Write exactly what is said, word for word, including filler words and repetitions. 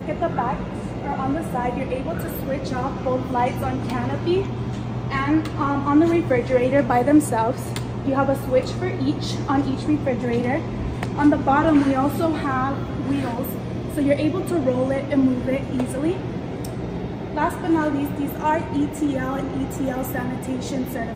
At the back or on the side, you're able to switch off both lights on canopy and um, on the refrigerator by themselves. You have a switch for each on each refrigerator. On the bottom, we also have wheels, so you're able to roll it and move it easily. Last but not least, these are E T L and E T L sanitation certified.